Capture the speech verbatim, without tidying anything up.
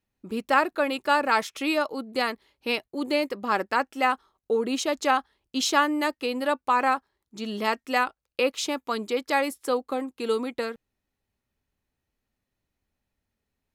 भितारकणिका राश्ट्रीय उद्यान हें उदेंत भारतांतल्या ओडिशाच्या ईशान्य केंद्रपारा जिल्ह्यांतल्या एकशें पंचेचाळीस चौखण किमी.